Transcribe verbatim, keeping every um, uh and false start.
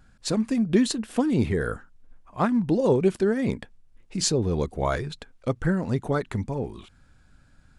"Something deuced funny here. I'm blowed if there ain't," he soliloquized, apparently quite composed.